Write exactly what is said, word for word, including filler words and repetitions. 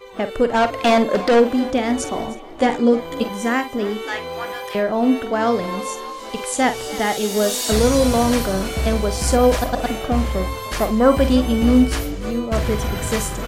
had put up an adobe dance hall that looked exactly like one of their own dwellings, except that it was a little longer and was so uncomfortable that nobody in Moon's view of its existence.